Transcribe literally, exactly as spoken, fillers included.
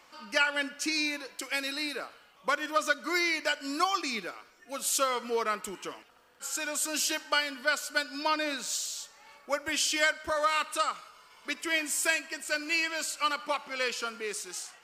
guaranteed to any leader, but it was agreed that no leader would serve more than two terms. Citizenship by investment monies would be shared pro rata between Saint Kitts and Nevis on a population basis.